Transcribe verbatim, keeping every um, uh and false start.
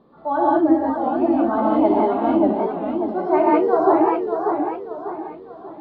Call कर सकते हैं हमारी हेल्पलाइन नंबर।